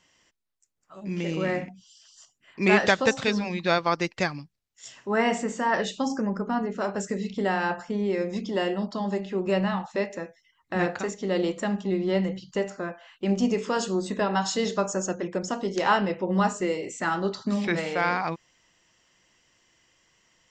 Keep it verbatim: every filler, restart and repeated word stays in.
Ok, Mais, ouais. mais Bah, tu je as pense peut-être que raison, il doit y avoir des termes. ouais, c'est ça. Je pense que mon copain, des fois, parce que vu qu'il a appris, euh, vu qu'il a longtemps vécu au Ghana, en fait, euh, D'accord? peut-être qu'il a les termes qui lui viennent. Et puis peut-être, euh, il me dit des fois, je vais au supermarché, je vois que ça s'appelle comme ça, puis il dit, ah, mais pour moi, c'est c'est un autre nom. C'est Mais ça.